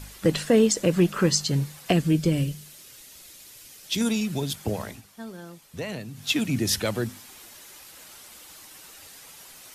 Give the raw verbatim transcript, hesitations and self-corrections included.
that face every Christian every day. Judy was boring. Hello. Then Judy discovered